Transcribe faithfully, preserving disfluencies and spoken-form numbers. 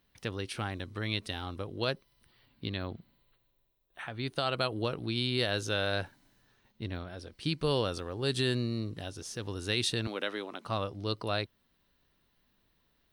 actively trying to bring it down. But what, you know, have you thought about what we as a, you know, as a people, as a religion, as a civilization, whatever you want to call it, look like?